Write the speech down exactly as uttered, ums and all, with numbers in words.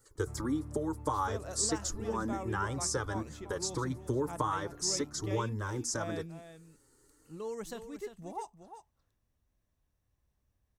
to three four five, six one nine seven. That's three four five, six one nine seven. Um, Laura said we did what?